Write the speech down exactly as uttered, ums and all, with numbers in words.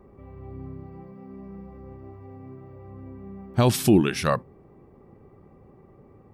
How foolish are